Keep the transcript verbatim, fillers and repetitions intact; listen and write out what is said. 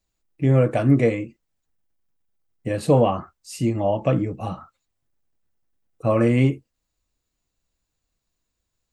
叫我哋謹記耶穌話：是我，不要怕。求你